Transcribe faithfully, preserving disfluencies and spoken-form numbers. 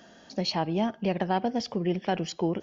de Xàbia li agradava descobrir el clarobscur